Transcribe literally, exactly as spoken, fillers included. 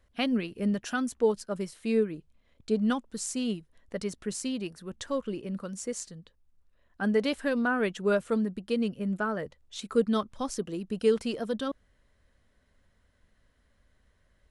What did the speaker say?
Henry, in the transports of his fury, did not perceive that his proceedings were totally inconsistent, and that if her marriage were from the beginning invalid, she could not possibly be guilty of adultery.